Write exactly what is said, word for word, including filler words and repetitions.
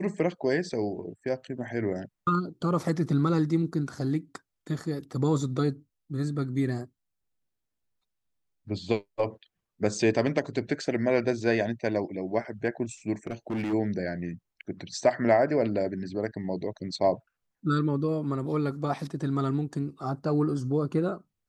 صدور الفراخ كويسة وفيها قيمة حلوة يعني. تعرف حتة الملل دي ممكن تخليك تخ... تبوظ الدايت بنسبة كبيرة يعني. بالظبط. بس طب انت كنت بتكسر الملل ده ازاي؟ يعني انت لو لو واحد بياكل صدور فراخ كل يوم ده يعني كنت بتستحمل عادي ولا بالنسبة لك الموضوع كان صعب؟ لا الموضوع، ما انا بقول لك بقى، حتة الملل ممكن قعدت اول اسبوع كده